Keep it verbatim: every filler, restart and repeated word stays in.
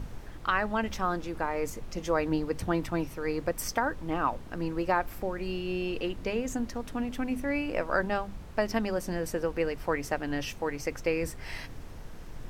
I want to challenge you guys to join me with twenty twenty-three, but start now. I mean, we got forty-eight days until twenty twenty-three, or no, by the time you listen to this, it'll be like forty-seven-ish, forty-six days.